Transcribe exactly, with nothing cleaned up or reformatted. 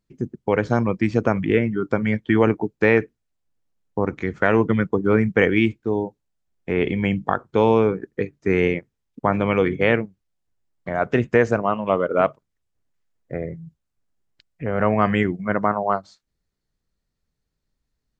por esa noticia también. Yo también estoy igual que usted, porque fue algo que me cogió de imprevisto eh, y me impactó este, cuando me lo dijeron. Me da tristeza, hermano, la verdad. Eh, yo era un amigo, un hermano más.